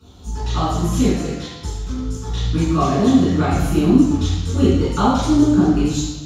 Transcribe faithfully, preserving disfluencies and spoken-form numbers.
Auto Circuit. Recording the drive film with the Auto Condition.